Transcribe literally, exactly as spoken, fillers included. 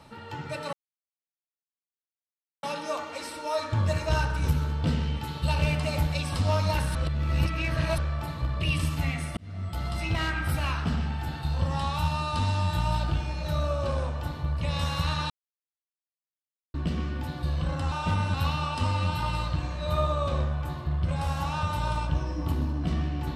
petrolio e i suoi derivati, la rete e i suoi aspetti, business, finanza, radio, gas, radio, gas.